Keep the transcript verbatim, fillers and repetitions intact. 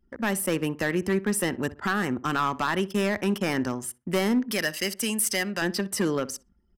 by saving thirty-three percent with Prime on all body care and candles. Then get a fifteen stem bunch of tulips